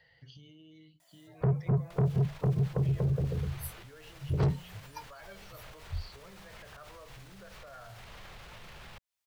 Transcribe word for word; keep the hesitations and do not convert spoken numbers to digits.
que, que não tem como fugir muito. E hoje em dia a gente vê várias profissões, né, que acabam abrindo essa,